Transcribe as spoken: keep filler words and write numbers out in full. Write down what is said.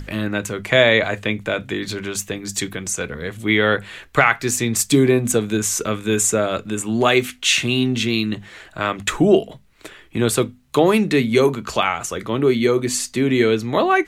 and that's okay. I think that these are just things to consider. If we are practicing students of this of this uh, this life-changing um, tool, you know, so going to yoga class, like going to a yoga studio, is more like